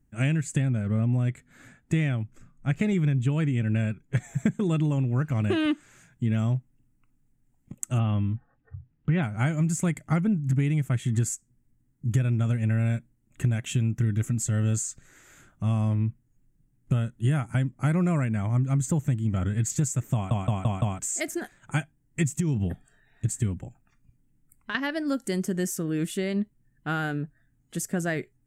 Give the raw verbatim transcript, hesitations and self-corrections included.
I understand that, but I'm like, damn, I can't even enjoy the internet, let alone work on it, you know? Um, but yeah, I, I'm just like, I've been debating if I should just get another internet connection through a different service. Um, but yeah, I I don't know right now. I'm I'm still thinking about it. It's just a thought. thought, thought thoughts. It's not. I. It's doable. It's doable. I haven't looked into this solution, um, just because I